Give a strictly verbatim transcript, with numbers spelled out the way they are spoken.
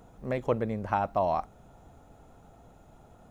ไม่ควรเป็นนินทาต่อ